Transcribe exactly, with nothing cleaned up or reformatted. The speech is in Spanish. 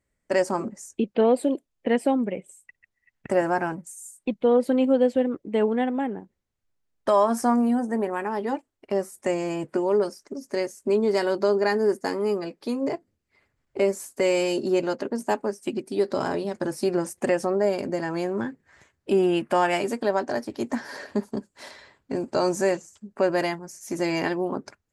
Tres hombres, Y todos son tres hombres. tres varones. Y todos son hijos de, su, herm- de una hermana. Todos son hijos de mi hermana mayor. Este, tuvo los, los tres niños, ya los dos grandes están en el kinder. Este, y el otro que está pues chiquitillo todavía, pero sí, los tres son de, de la misma. Y todavía dice que le falta la chiquita. Entonces, pues veremos si se viene algún otro.